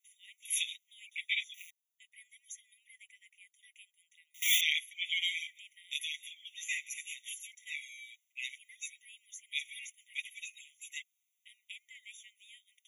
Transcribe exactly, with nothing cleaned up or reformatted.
Aprendemos el nombre de cada criatura que encontramos. Al final sonreímos y nos vamos con recuerdos. Am Ende lächeln wir und